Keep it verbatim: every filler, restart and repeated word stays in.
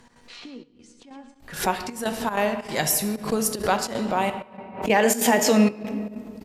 Gefacht dieser Fall, die Asylkursdebatte in Bayern? Ja, das ist halt so ein